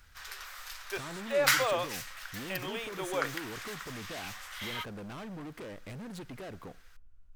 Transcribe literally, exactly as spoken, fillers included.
to step up and lead the way. எனக்கு அந்த நாள் முழுக்க எனர்ஜெட்டிக்கா இருக்கும்.